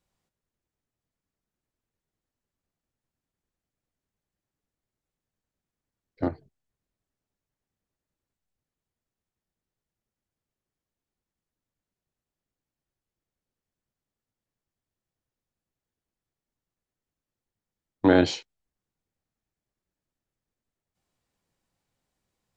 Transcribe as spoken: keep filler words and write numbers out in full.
آه. ماشي.